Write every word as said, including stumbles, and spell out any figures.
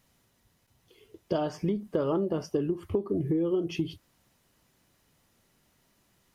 Das liegt daran, dass der Luftdruck in höheren Schichten